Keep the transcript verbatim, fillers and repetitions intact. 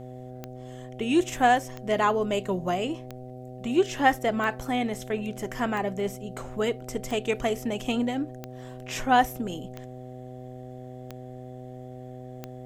Do you trust that I will make a way? Do you trust that my plan is for you to come out of this equipped to take your place in the kingdom? Trust me.